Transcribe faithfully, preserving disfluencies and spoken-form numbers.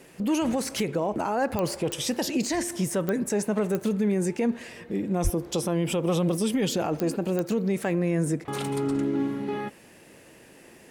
Dużo włoskiego, ale polski oczywiście też i czeski, co, co jest naprawdę trudnym językiem. Nas to czasami, przepraszam, bardzo śmieszy, ale to jest naprawdę trudny i fajny język.